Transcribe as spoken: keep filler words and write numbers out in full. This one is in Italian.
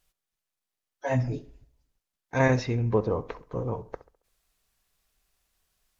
Eh sì, eh sì, un po' troppo, un po' troppo.